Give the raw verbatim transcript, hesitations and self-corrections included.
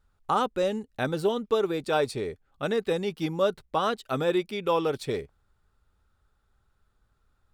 આ pen Amazon પર વેચાય છે અને તેની કિંમત પાંચ અમેરિકી ડોલર છે.